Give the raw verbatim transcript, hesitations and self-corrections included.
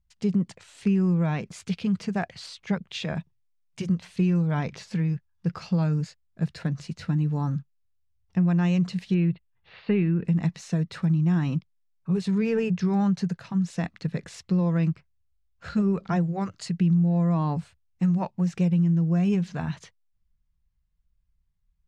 didn't feel right. Sticking to that structure didn't feel right through the close of twenty twenty-one. And when I interviewed Sue in episode twenty-nine, I was really drawn to the concept of exploring who I want to be more of and what was getting in the way of that.